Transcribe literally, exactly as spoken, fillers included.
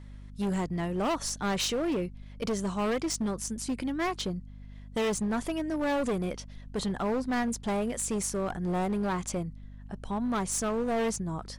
You had no loss, I assure you. It is the horridest nonsense you can imagine. There is nothing in the world in it but an old man's playing at seesaw and learning Latin. Upon my soul there is not.